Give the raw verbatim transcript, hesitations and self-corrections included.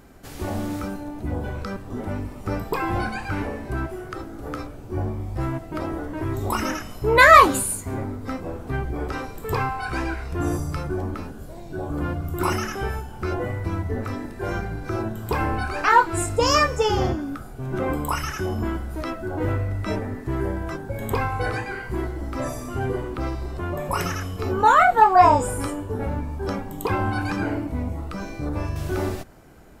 Nice! Outstanding! Marvelous!